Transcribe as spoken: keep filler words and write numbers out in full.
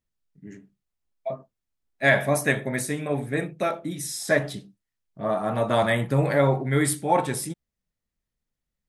É, faz tempo. Comecei em noventa e sete a, a nadar, né? Então, é o o meu esporte, assim,